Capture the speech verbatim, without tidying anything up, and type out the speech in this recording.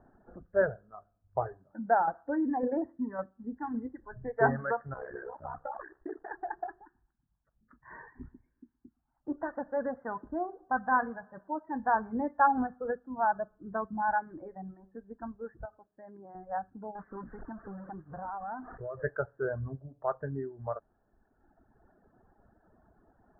Стерна, файно. Да, тој најлесниот. Викам, ви си почекам. Темек најлесна. И така се беше окей, па дали да се почне, дали не, таму ме советуваа да, да одмарам еден месец, викам зашто ако се ми е, јас долго се усеќам, се викам здрава. Тоа дека се многу упатени у маратон.